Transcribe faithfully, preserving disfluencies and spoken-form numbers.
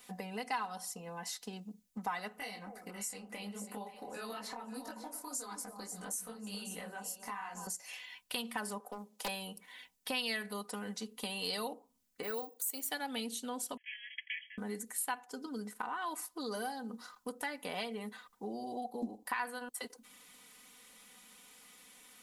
bem legal, assim, eu acho que vale a pena, porque você entende um pouco. Eu achava muita confusão essa coisa das famílias, das casas, quem casou com quem, quem herdou o trono de quem. Eu, eu sinceramente, não sou marido que sabe todo mundo. Ele fala, ah, o fulano, o Targaryen, o, o, o casa, não sei.